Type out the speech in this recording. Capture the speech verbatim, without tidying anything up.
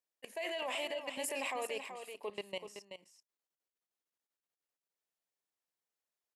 الفايدة الوحيدة ان الناس اللي حواليك، مش كل الناس.